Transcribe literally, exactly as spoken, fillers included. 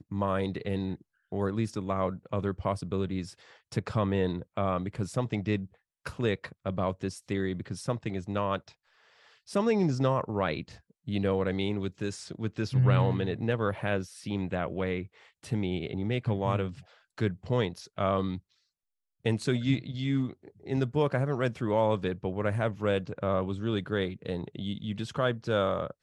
mind and or at least allowed other possibilities to come in, um, because something did click about this theory, because something is not something is not right. You know what I mean, with this with this mm-hmm. realm, and it never has seemed that way to me. And you make a lot of good points. Um, and so you you in the book, I haven't read through all of it, but what I have read uh, was really great. And you, you described uh,